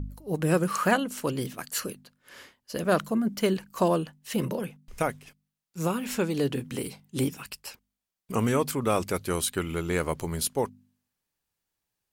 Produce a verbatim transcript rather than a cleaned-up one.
och behöver själv få livvaktsskydd. Så jag är välkommen till Carl Finnborg. Tack. Varför ville du bli livvakt? Ja, men jag trodde alltid att jag skulle leva på min sport.